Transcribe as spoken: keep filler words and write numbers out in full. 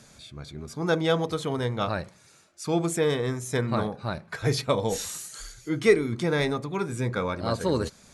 しましたけど、そんな宮本少年が、はい、総武線沿線の会社を受ける受けないのところで前回終わりましたけど、あ、そうです。